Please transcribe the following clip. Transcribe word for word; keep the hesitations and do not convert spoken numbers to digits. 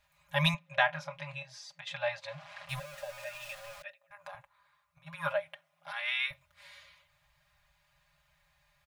I mean, that is something he's specialized in. Even in Formula E, he is very good at that. Maybe you're right. I